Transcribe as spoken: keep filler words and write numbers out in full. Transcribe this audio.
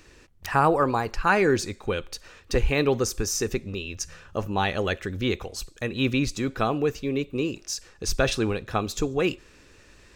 How are my tires equipped to handle the specific needs of my electric vehicles? And E Vs do come with unique needs, especially when it comes to weight.